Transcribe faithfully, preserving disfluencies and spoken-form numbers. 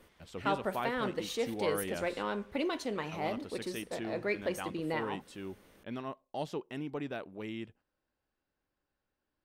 So how profound the shift is, because right now I'm pretty much in my head, which is a great place to be now. And then also anybody that weighed